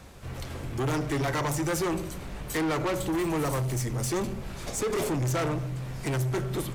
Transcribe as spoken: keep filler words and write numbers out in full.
Durante la capacitación, en la cual tuvimos la participación, se profundizaron en aspectos